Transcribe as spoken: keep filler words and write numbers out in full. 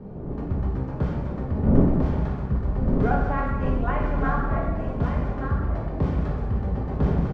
Broadcasting live from Alfred.